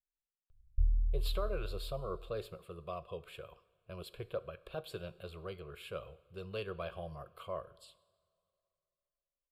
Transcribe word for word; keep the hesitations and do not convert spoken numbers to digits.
It started as a summer replacement for the Bob Hope Show and was picked up by Pepsodent as a regular show, then later by Hallmark Cards.